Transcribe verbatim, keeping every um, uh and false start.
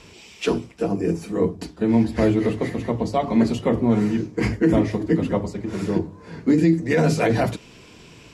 choke down their throat. Kai mums, pavyzdžiui, kažkas kažką pasako, mes iškart norim jį peršokti, kažką pasakyti atgal. We think, yes, I have to